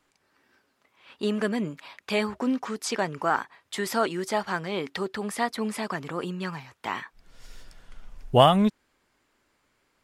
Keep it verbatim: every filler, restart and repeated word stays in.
임금은 대후군 구치관과 주서 유자황을 도통사 종사관으로 임명하였다. 왕